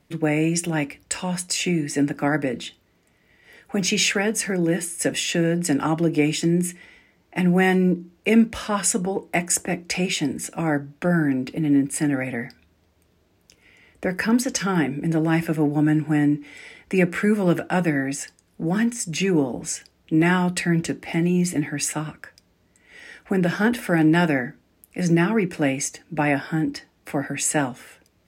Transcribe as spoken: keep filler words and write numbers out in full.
ways like tossed shoes in the garbage. When she shreds her lists of shoulds and obligations, and when impossible expectations are burned in an incinerator. There comes a time in the life of a woman when the approval of others, once jewels, now turn to pennies in her sock, when the hunt for another is now replaced by a hunt for herself.